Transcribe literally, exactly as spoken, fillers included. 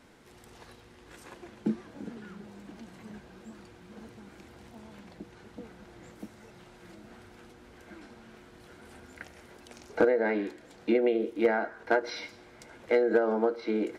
それらい弓や太刀、円座を持ち